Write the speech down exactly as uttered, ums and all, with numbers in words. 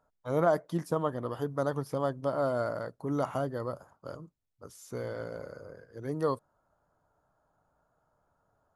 انا اكيل سمك، انا بحب انا اكل سمك بقى كل حاجه بقى، فاهم؟ بس آه، الرنجه